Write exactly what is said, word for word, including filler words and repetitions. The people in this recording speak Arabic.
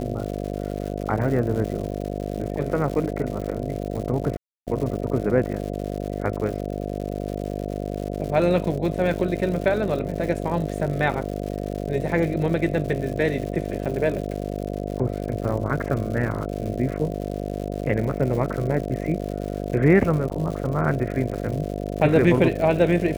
على هادي يا زبادي اهو، بتكون سامع كل كلمة فاهمني، وانت ممكن برضه انت بتاكل زبادي يعني حاجة كويسة. طب هل انا كنت بكون سامع كل كلمه فعلا ولا محتاج اسمعهم في سماعه؟ لان دي حاجه مهمه جدا بالنسبه لي، دي بتفرق خلي بالك. بص انت لو معاك سماعة نضيفه، يعني مثلا لو معاك سماعة بي سي غير لما يكون معاك سماعة عند فري، انت فاهمني؟ هل ده تفرق برضه. بيفرق هل ده بيفرق